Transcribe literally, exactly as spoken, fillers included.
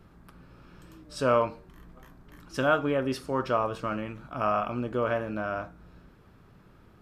So, so now that we have these four jobs running, uh, I'm going to go ahead and uh,